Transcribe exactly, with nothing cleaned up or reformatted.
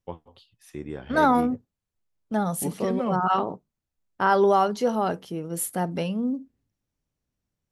Rock seria reggae? Não, não, se Por que for não? luau, ah, luau de rock, você tá bem.